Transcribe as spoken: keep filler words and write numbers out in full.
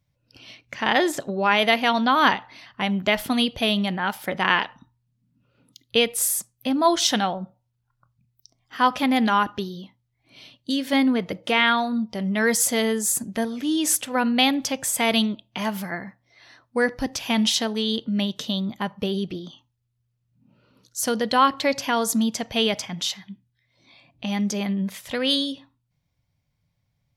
'Cause why the hell not? I'm definitely paying enough for that. It's emotional. How can it not be? Even with the gown, the nurses, the least romantic setting ever, we're potentially making a baby. So the doctor tells me to pay attention. And in three,